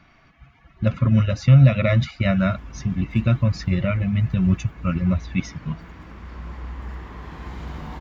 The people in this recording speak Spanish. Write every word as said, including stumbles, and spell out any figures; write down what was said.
La formulación lagrangiana simplifica considerablemente muchos problemas físicos.